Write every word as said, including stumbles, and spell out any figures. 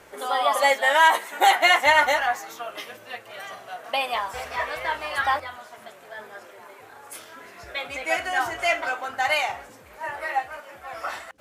No, la demás. Frase solo, yo estoy aquí sentada. Veña. Veña, nos tamén apoyamos o Festival das Vendeiras. veintiuno de setembro, con tareas.